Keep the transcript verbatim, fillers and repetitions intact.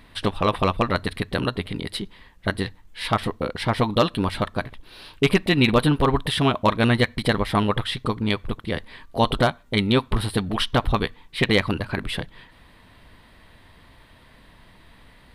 ভালো ফলাফল রাজ্যের ক্ষেত্রে আমরা দেখে নিয়েছি, রাজ্যের শাসক শাসক দল কিংবা সরকারের। এক্ষেত্রে নির্বাচন পরবর্তী সময় অর্গানাইজার টিচার বা সংগঠক শিক্ষক নিয়োগ প্রক্রিয়ায় কতটা এই নিয়োগ প্রসেসে বুস্ট আপ হবে সেটাই এখন দেখার বিষয়।